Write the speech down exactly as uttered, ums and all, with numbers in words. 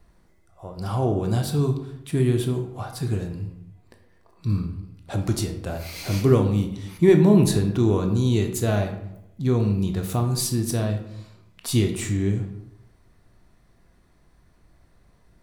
哦，然后我那时候就会觉得说，哇，这个人，嗯，很不简单，很不容易，因为某种程度哦，你也在用你的方式在解决